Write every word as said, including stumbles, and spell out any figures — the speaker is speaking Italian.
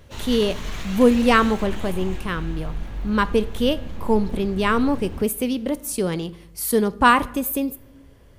che vogliamo qualcosa in cambio, ma perché comprendiamo che queste vibrazioni sono parte essenziale